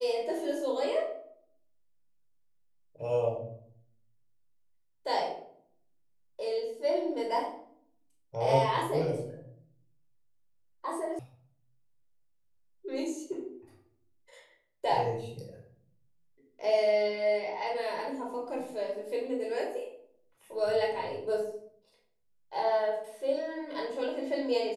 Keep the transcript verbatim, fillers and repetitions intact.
إيه، طفل صغير. اه. طيب، الفيلم ده اه، آه عسل فكري. اسود. عسل اسود. مش. طيب. ماشي. آه انا انا هفكر في في فيلم دلوقتي، وبقول لك عليه. بص. آه فيلم، انا مش هقول لك الفيلم يعني،